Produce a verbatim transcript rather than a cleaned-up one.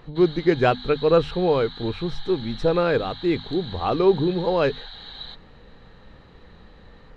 উপর দিকে যাত্রা করার সময় প্রশস্ত বিছানায় রাতে খুব ভালো ঘুম হওয়ায়